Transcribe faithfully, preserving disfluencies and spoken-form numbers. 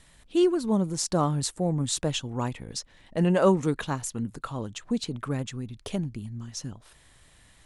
He was one of the Star's former special writers and an older classman of the college which had graduated Kennedy and myself.